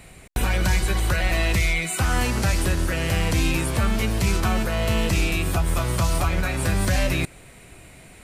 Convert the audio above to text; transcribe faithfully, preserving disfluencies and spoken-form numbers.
Five Nights at Freddy's, Five Nights at Freddy's, come if you are ready. Five Nights at Freddy's.